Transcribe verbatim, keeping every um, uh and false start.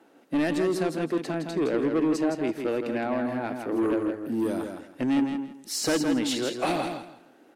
And Angela was having a good time too. Everybody was happy for like an hour and a half or whatever. Yeah. And then suddenly she's like, oh,